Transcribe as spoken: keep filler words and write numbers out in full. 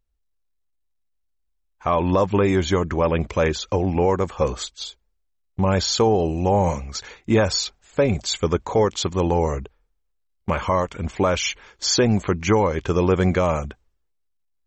How lovely is your dwelling place, O Lord of hosts! My soul longs, yes, faints for the courts of the Lord. My heart and flesh sing for joy to the living God.